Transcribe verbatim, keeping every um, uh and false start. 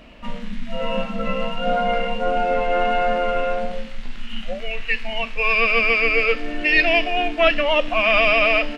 On s'est entre, si en voyant pas